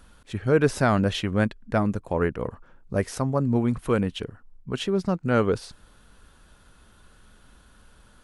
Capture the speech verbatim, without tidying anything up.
She heard a sound as she went down the corridor, like someone moving furniture, but she was not nervous.